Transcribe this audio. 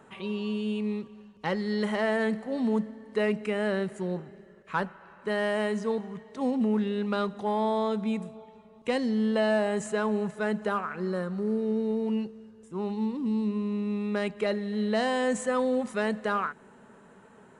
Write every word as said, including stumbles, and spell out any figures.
الرحيم ألهاكم التكاثر حتى زرتم المقابر كلا سوف تعلمون ثم كلا سوف تعلمون